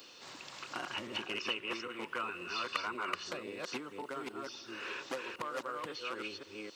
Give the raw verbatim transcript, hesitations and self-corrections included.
Uh, you can say beautiful guns, but I'm going to say beautiful guns that were part of our history here.